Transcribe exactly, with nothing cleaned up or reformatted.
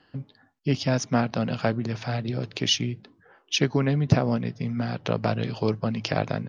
یکی از مردان قبیله فریاد کشید: چگونه میتوانید این مرد را برای قربانی کردن